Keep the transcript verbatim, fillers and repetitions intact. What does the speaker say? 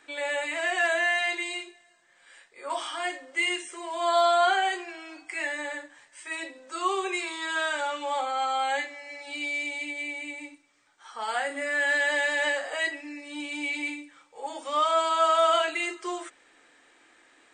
ليالي يحدث عنك في الدنيا وعني على